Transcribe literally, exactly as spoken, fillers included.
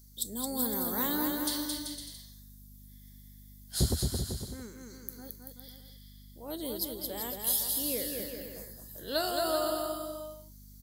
There's no one around. hmm. What is back here? Hello?